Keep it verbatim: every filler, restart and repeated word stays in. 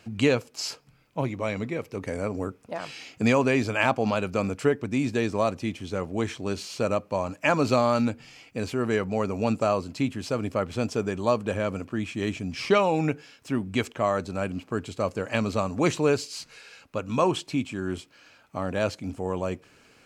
gifts. Oh, you buy them a gift. Okay, that'll work. Yeah. In the old days, an apple might have done the trick, but these days, a lot of teachers have wish lists set up on Amazon. In a survey of more than one thousand teachers, seventy-five percent said they'd love to have an appreciation shown through gift cards and items purchased off their Amazon wish lists. But most teachers aren't asking for, like,